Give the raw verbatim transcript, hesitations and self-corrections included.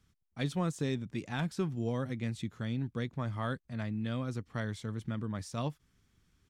I just want to say that the acts of war against Ukraine break my heart, and I know as a prior service member myself,